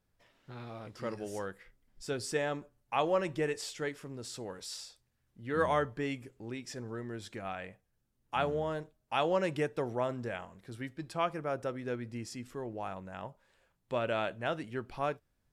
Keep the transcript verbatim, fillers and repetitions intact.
Oh, incredible geez. work. So Sam, I want to get it straight from the source. You're mm. our big leaks and rumors guy. I mm. want I want to get the rundown because we've been talking about W W D C for a while now. But uh, now that your pod